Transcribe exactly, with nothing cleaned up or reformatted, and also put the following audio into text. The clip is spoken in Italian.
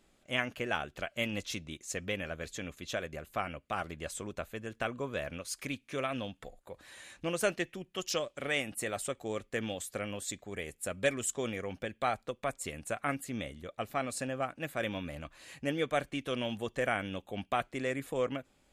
E anche l'altra, N C D, sebbene la versione ufficiale di Alfano parli di assoluta fedeltà al governo, scricchiola non poco. Nonostante tutto ciò, Renzi e la sua corte mostrano sicurezza. Berlusconi rompe il patto, pazienza, anzi meglio, Alfano se ne va, ne faremo meno. Nel mio partito non voteranno compatti le riforme,